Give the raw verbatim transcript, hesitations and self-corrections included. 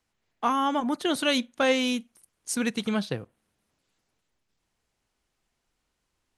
ああ、まあもちろんそれはいっぱい潰れてきましたよ。